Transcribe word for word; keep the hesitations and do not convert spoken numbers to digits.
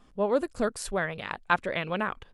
What were the clerks swearing at after Anne went out?